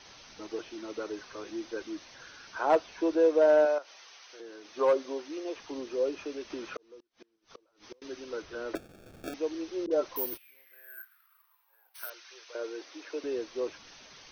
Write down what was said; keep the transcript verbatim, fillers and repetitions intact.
داداش اینا در اصلاحی جدید حذف شده و جایگزینش پروژه‌ای شده که انشالله این سال انجام بدیم و جذب انجام بدیم. این در کمیسیون تلفیق بررسی شده، اجرا شده.